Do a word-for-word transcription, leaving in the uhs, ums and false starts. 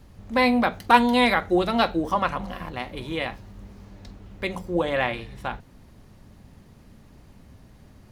แม่งแบบตั้งแง่กับกูตั้งแต่กูเข้ามาทำงานแล้วไอ้เหี้ยเป็นคุยอะไรสัก